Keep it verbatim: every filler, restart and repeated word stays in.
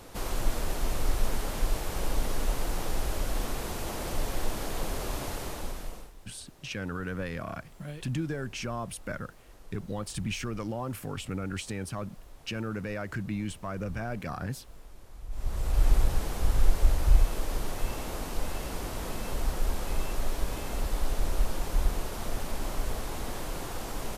Generative A I right. to do their jobs better. It wants to be sure that law enforcement understands how generative A I could be used by the bad guys.